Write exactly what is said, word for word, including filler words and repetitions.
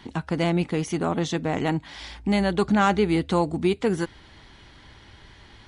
akademika Isidore Žebeljan. Nenadoknadiv je to gubitak za